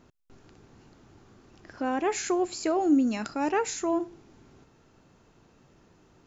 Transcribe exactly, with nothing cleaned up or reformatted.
хорошо все у меня хорошо